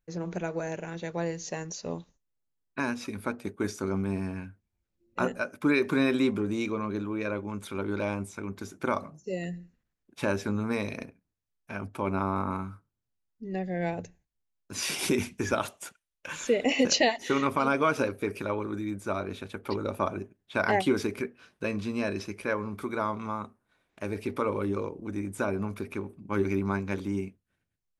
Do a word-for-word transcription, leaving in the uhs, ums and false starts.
se non per la guerra, cioè qual è il senso? Eh sì, infatti è questo che a me... a- Eh, a- pure, pure nel libro dicono che lui era contro la violenza, contro... però, sì, cioè, secondo me è un po' una... una cagata. Sì, esatto. Sì, Cioè, cioè, se uno fa una cosa è perché la vuole utilizzare, cioè c'è poco da fare. Cioè, eh, anch'io se cre- da ingegnere, se creo un programma è perché poi lo voglio utilizzare, non perché voglio che rimanga lì.